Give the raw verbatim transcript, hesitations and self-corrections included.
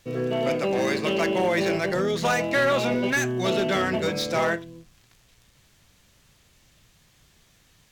But the boys looked like boys and the girls like girls, and that was a darn good start.